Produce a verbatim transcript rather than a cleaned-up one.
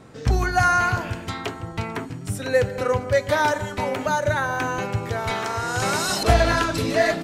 Pula, slip trompe karibu baraka.